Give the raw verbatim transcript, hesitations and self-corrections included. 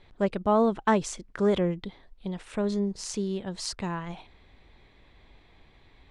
Like a ball of ice it glittered in a frozen sea of sky.